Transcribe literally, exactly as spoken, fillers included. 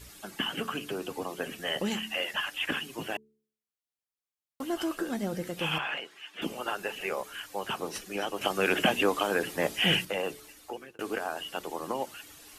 田作りというところのですね、えー、立川にございます。こんな遠くまでお出かけに。はい、そうなんですよ。もう多分、ミワードさんのいるスタジオからですね、うん、えー、ごメートルぐらいしたところの